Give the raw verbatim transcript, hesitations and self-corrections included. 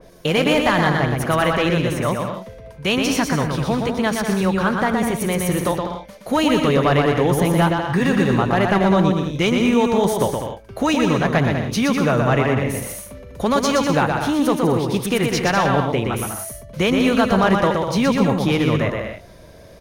エレベーターなんかに使われているんですよ。電磁石の基本的な仕組みを簡単に説明すると、コイルと呼ばれる導線がぐるぐる巻かれたものに電流を通すと、コイルの中に磁力が生まれるんです。この磁力が金属を引きつける力を持っています。電流が止まると磁力も消えるので、